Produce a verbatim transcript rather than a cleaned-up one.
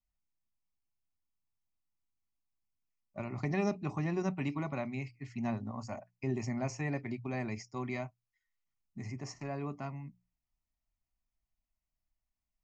Claro, lo genial, de una- lo genial de una película para mí es el final, ¿no? O sea, el desenlace de la película, de la historia, necesita ser algo tan